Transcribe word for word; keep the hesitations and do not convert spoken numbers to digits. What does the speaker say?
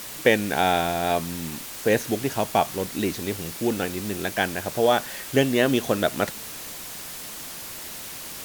เป็นเอ่อ Facebook ที่เขาปรับลดลีดชนิดผมพูดหน่อยนิดนึงแล้วกันนะครับเพราะว่าเรื่องนี้มีคนแบบมา